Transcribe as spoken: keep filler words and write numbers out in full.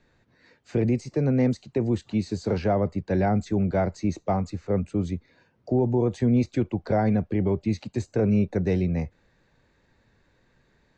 В редиците на немските войски се сражават италианци, унгарци, испанци, французи, колаборационисти от Украйна, прибалтийските страни и къде ли не.